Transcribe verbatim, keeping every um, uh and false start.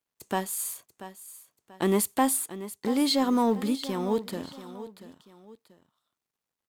espace, un espace légèrement oblique et en hauteur.